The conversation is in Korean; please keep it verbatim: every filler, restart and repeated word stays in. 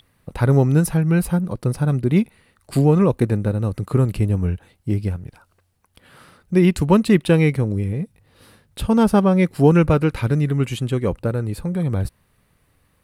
다름없는 삶을 산 어떤 사람들이 구원을 얻게 된다는 어떤 그런 개념을 얘기합니다. 근데 이 두 번째 입장의 경우에 천하 사방에 구원을 받을 다른 이름을 주신 적이 없다는 이 성경의 말씀,